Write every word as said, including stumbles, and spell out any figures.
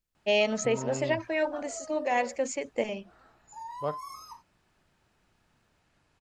É, não sei se você já Hum, foi em algum desses lugares que eu citei.